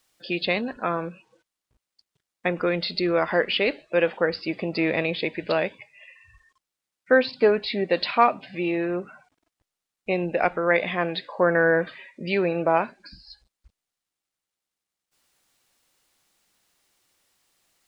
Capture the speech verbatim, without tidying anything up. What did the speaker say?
keychain. Um, I'm going to do a heart shape, but of course you can do any shape you'd like. First, go to the top view in the upper right hand corner viewing box.